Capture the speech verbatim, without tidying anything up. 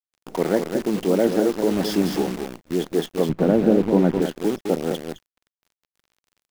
correcte puntuarà zero coma cinc punts i es descomptarà zero coma tres punts per res.